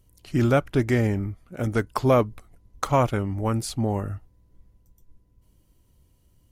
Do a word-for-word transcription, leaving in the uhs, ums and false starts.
He leapt again, and the club caught him once more.